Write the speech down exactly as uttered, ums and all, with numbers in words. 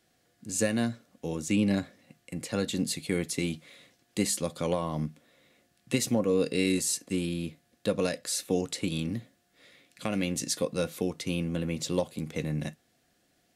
Xena or Xena Intelligent Security Dislock Alarm. This model is the X X fourteen. Kind of means it's got the fourteen millimeter locking pin in it.